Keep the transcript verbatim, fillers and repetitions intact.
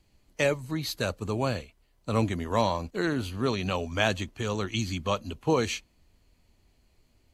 every step of the way. Now, don't get me wrong, there's really no magic pill or easy button to push.